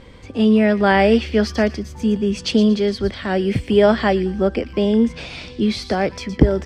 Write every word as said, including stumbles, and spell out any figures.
in your life, you'll start to see these changes with how you feel, how you look at things. You start to build